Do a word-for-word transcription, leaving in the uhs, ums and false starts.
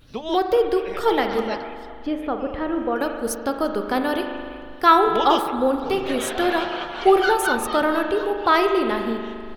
ମୋତେ ଦୁଃଖ ଲାଗିଲା ଯେ ସବୁଠାରୁ ବଡ଼ ପୁସ୍ତକ ଦୋକାନରେ କାଉଣ୍ଟ ଅଫ୍ ମୋଣ୍ଟେ କ୍ରିଷ୍ଟୋର ପୂର୍ଣ୍ଣ ସଂସ୍କରଣଟି ମୁଁ ପାଇଲି ନାହିଁ।